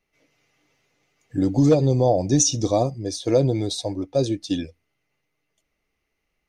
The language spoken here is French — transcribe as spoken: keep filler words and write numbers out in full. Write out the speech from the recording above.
Le Gouvernement en décidera, mais cela ne me semble pas utile.